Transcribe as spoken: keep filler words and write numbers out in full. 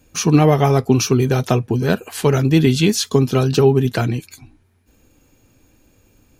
Una vegada consolidat el poder, foren dirigits contra el jou britànic.